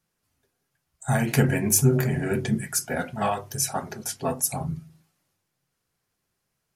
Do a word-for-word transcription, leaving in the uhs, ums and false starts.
Eike Wenzel gehört dem Expertenrat des Handelsblatts an.